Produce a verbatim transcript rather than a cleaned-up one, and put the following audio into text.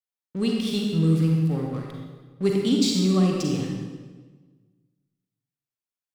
We keep moving forward with each new idea.